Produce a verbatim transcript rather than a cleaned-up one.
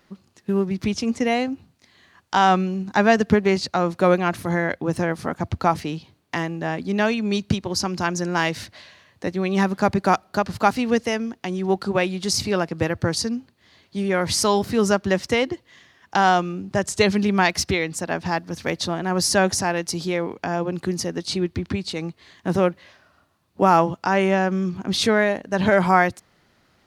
who will be preaching today. Um, I've had the privilege of going out for her with her for a cup of coffee. And uh, you know, you meet people sometimes in life that when you have a cup of, co cup of coffee with them and you walk away, you just feel like a better person. You, your soul feels uplifted. Um, that's definitely my experience that I've had with Rachel. And I was so excited to hear uh, when Koen said that she would be preaching. I thought, wow, I, um, I'm sure that her heart